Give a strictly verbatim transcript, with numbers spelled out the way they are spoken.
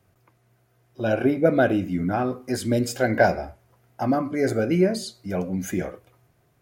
La riba meridional és menys trencada, amb àmplies badies i algun fiord.